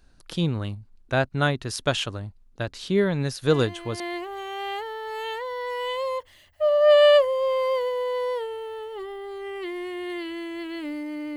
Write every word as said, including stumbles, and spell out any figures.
keenly, that night especially, that here in this village was